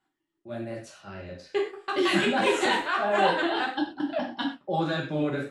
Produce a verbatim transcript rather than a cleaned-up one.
When they're tired. Or they're bored of